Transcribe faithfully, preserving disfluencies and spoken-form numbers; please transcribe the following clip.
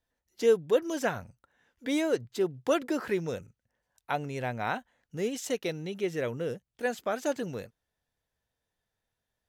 जोबोद मोजां! बेयो जोबोद गोख्रैमोन। आंनि रांआ नै सेकेन्डनि गेजेरावनो ट्रेन्सफार जादोंमोन।